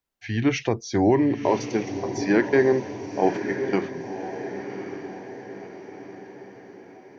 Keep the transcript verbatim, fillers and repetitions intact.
Viele Stationen aus den Spaziergängen aufgegriffen.